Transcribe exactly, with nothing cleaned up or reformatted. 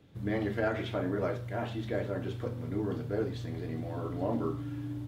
manufacturers finally realized, gosh, these guys aren't just putting manure in the bed of these things anymore, or lumber.